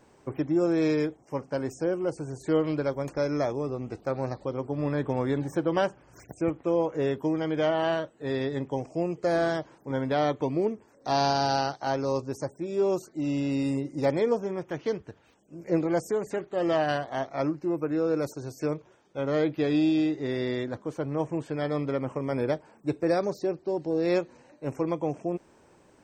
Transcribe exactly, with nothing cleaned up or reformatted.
El objetivo de fortalecer la asociación de la Cuenca del Lago, donde estamos las cuatro comunas, y como bien dice Tomás, ¿cierto? Eh, con una mirada eh, en conjunta, una mirada común a, a los desafíos y, y anhelos de nuestra gente. En relación, ¿cierto?, a la, a, al último periodo de la asociación, la verdad es que ahí eh, las cosas no funcionaron de la mejor manera y esperamos, ¿cierto?, poder en forma conjunta